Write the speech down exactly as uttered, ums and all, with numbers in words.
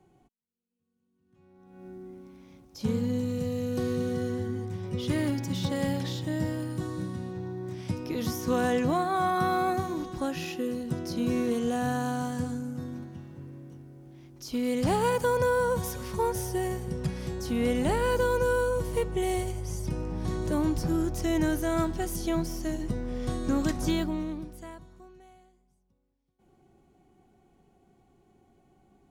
Dieu, je te cherche, que je sois loin ou proche, tu es là. Tu es là dans nos souffrances, tu es là dans nos faiblesses, dans toutes nos impatiences, nous retirons